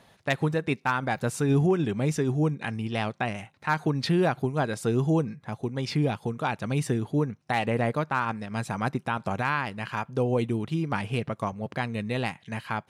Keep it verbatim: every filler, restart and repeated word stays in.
แต่คุณจะติดตามแบบจะซื้อหุ้นหรือไม่ซื้อหุ้นอันนี้แล้วแต่ถ้าคุณเชื่อคุณก็อาจจะซื้อหุ้นถ้าคุณไม่เชื่อคุณก็อาจจะไม่ซื้อหุ้นแต่ใดๆก็ตามเนี่ยมันสามารถติดตามต่อได้นะครับโดยดูที่หมายเหตุประกอบงบการเงินนี่แหละนะครับ